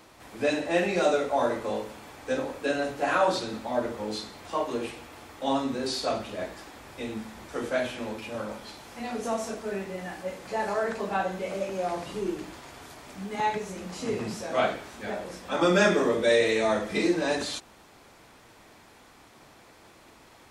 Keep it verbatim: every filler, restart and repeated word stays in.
than any other article, than, than a thousand articles published on this subject in professional journals. And it was also quoted in, a, that article got into A A R P magazine too. Mm-hmm. So right. Yeah. That was I'm a member of A A R P, and that's